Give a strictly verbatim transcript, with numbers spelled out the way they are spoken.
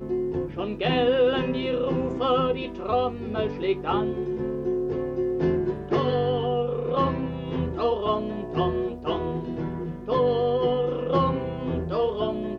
Schon gellen die Rufe, die Trommel schlägt an. Torum, torum, tom, tom. Torum, torum,